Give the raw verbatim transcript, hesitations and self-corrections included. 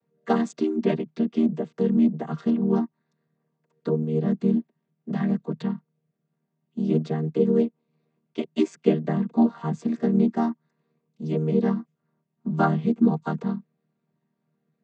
Casting director کے دفتر میں داخل ہوا تو میرا دل دھڑک اٹھا، یہ جانتے ہوئے کہ اس کردار کو حاصل کرنے کا یہ میرا واحد موقع تھا۔